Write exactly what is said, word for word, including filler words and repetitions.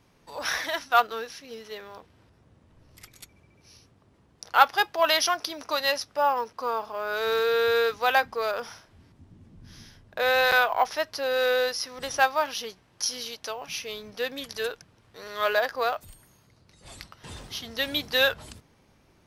Pardon, excusez-moi. Après, pour les gens qui me connaissent pas encore, euh, voilà quoi. Euh, en fait, euh, si vous voulez savoir, j'ai dix-huit ans, je suis une deux mille deux. Voilà quoi. Je suis une deux mille deux.